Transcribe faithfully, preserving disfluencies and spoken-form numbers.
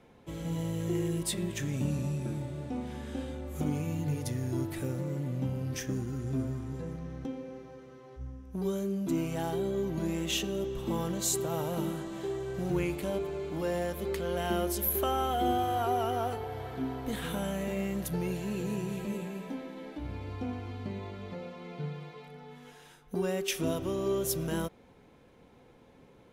To dream really do come true. One day I'll wish upon a star, wake up where the clouds are far behind me, where troubles melt.